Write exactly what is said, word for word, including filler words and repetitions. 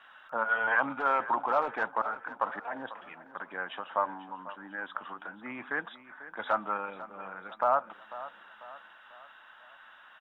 Eh, hem de procurar que per, que per fi d'any estiguin, perquè això es fa amb uns diners que surten difets, que s'han de, de gastar.